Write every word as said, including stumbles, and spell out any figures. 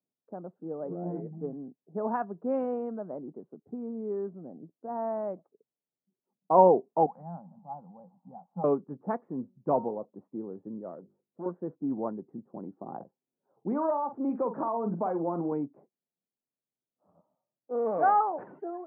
kind of feel like right. he's been, he'll have a game and then he disappears and then he's back. Oh, oh, Aaron, by the way, yeah. So the Texans double up the Steelers in yards, four fifty-one to two twenty-five. We were off Nico Collins by one week. Oh. No, no,